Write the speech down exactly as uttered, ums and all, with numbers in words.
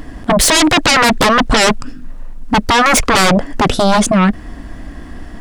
Observe the diameter part, the penis glad that he is not.